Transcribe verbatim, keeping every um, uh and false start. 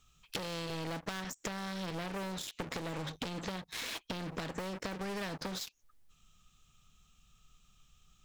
eh, la pasta, el arroz, porque el arroz entra en parte de carbohidratos,